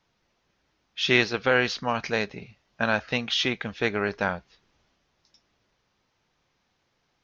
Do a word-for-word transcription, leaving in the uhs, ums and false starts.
She is a very smart lady, and I think she can figure it out.